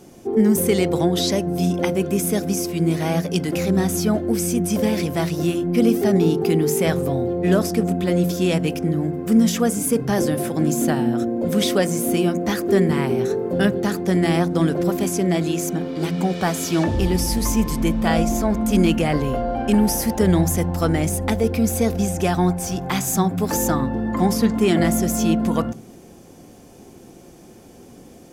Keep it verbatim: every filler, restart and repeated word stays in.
Nous célébrons chaque vie avec des services funéraires et de crémation aussi divers et variés que les familles que nous servons. Lorsque vous planifiez avec nous, vous ne choisissez pas un fournisseur, vous choisissez un partenaire. Un partenaire dont le professionnalisme, la compassion et le souci du détail sont inégalés. Et nous soutenons cette promesse avec un service garanti à cent pour cent. Consultez un associé pour obtenir